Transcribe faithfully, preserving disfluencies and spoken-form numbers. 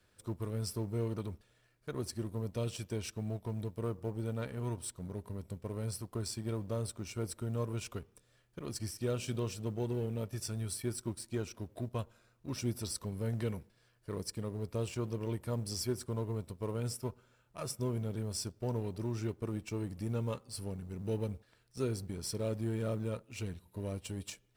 Prvenstvo u Beogradu. Hrvatski rukometaši teškom mukom do prve pobjede na Europskom rukometnom prvenstvu koje se igra u Danskoj, Švedskoj i Norveškoj. Hrvatski skijaši došli do bodova u natjecanju svjetskog skijaškog kupa u švicarskom Wengenu. Hrvatski nogometaši odabrali kamp za svjetsko nogometno prvenstvo, a s novinarima se ponovo družio prvi čovjek Dinama Zvonimir Boban. Za S B S radio javlja Željko Kovačević.